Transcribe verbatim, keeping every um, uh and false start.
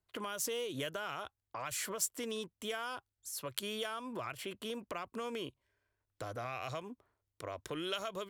मार्च् मासे यदा आश्वस्तिनीत्या स्वकीयां वार्षिकीं प्राप्नोमि तदा अहं प्रफुल्लः भवामि।